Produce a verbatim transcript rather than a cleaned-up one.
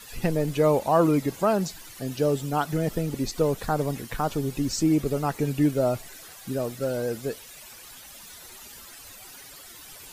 him and Joe are really good friends, and Joe's not doing anything, but he's still kind of under contract with D C, but they're not going to do the, you know, the, the